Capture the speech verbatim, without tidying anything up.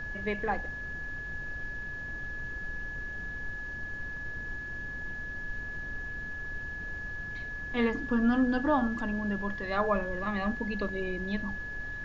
de playa. El, pues no, no he probado nunca ningún deporte de agua, la verdad, me da un poquito de miedo.